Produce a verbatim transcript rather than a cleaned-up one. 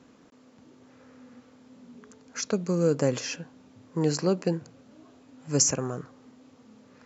что было дальше незлобин вассерман